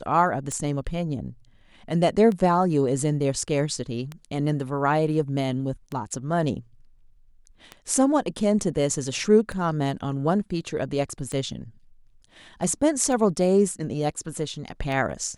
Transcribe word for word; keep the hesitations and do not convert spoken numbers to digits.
are of the same opinion, and that their value is in their scarcity and in the variety of men with lots of money. Somewhat akin to this is a shrewd comment on one feature of the exposition. I spent several days in the exposition at Paris.